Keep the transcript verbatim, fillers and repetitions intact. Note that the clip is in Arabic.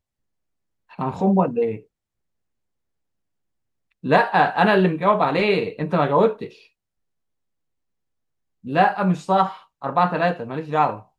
هنخم ولا ايه؟ لا، انا اللي مجاوب عليه، انت ما جاوبتش. لا مش صح، أربعة ثلاثة، ماليش دعوه.